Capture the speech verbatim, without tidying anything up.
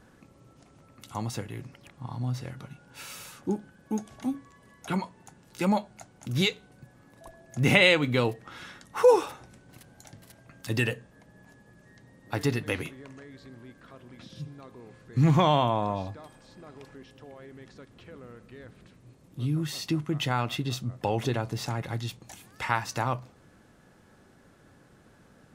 Almost there, dude. Almost there, buddy. Ooh, ooh, ooh. Come on. Come on. Yeah. There we go. Whew. I did it. I did it, baby. Oh. You stupid child. She just bolted out the side. I just passed out.